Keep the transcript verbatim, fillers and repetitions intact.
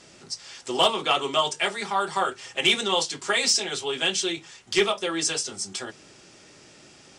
The love of God will melt every hard heart, and even the most depraved sinners will eventually give up their resistance and turn.